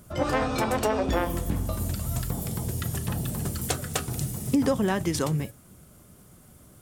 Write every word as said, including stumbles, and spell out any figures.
Il dort là désormais.